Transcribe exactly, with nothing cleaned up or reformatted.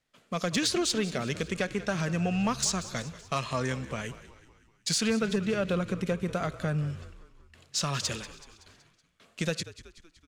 Maka justru seringkali ketika kita hanya memaksakan hal-hal yang baik, justru yang terjadi adalah ketika kita akan salah jalan. Kita